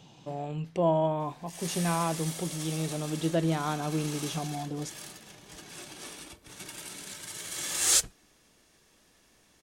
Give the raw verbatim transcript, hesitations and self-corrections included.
un po' ho cucinato un pochino, io sono vegetariana, quindi diciamo devo